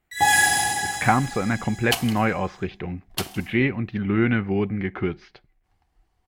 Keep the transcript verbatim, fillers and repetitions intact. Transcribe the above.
Es kam zu einer kompletten Neuausrichtung, das Budget und die Löhne wurden gekürzt.